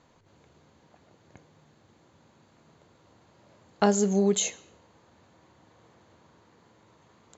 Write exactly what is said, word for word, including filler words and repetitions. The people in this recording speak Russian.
озвучь